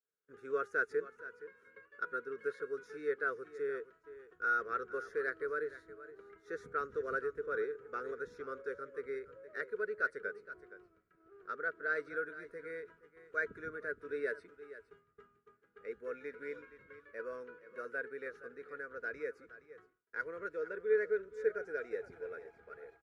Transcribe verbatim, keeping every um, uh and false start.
Viewers আছেন আপনাদের উদ্দেশ্যে বলছি, এটা হচ্ছে ভারতবর্ষের একেবারে শেষ প্রান্ত বলা যেতে পারে। বাংলাদেশ সীমান্ত এখান থেকে একেবারেই কাছাকাছি। আমরা প্রায় জিরো ডিগ্রি থেকে কয়েক কিলোমিটার দূরেই আছি। এই পল্লীর বিল এবং জলদার বিলের সন্ধিক্ষণে আমরা দাঁড়িয়ে আছি। এখন আমরা জলদার বিলের একটা উৎসের কাছে দাঁড়িয়ে আছি বলা যেতে পারে।